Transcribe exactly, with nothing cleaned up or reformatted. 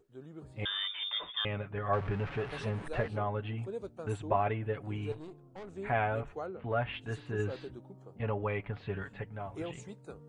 and that there are benefits in technology. This body that we have, flesh, this is in a way considered technology.